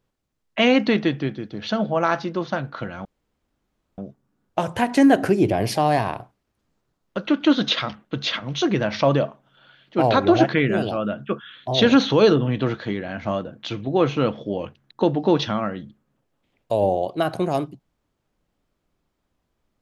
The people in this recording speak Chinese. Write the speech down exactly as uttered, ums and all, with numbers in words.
哎，对对对对对，生活垃圾都算可燃物，啊，它真的可以燃烧呀！呃，就就是强不强制给它烧掉，就是哦，原来是它都是可以这样。燃烧的，就其实哦所有的东西都是可以燃烧的，只不过是火够不够强而已。哦，那通常